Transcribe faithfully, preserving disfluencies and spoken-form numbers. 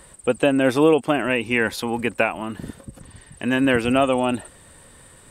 But then there's a little plant right here, so we'll get that one. And then there's another one